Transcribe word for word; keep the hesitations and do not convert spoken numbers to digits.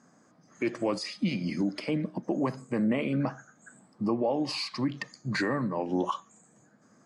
It was he who came up with the name "The Wall Street Journal".